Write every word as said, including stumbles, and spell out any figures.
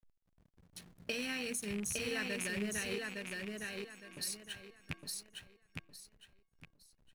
Ella es en sí la verdadera, la verdadera, la verdadera.